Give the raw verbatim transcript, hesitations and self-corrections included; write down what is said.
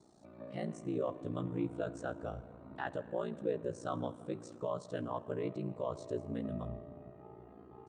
Hence the optimum reflux occurs at a point where the sum of fixed cost and operating cost is minimum.